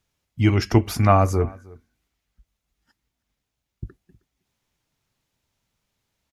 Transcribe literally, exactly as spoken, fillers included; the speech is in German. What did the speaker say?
Ihre Stupsnase.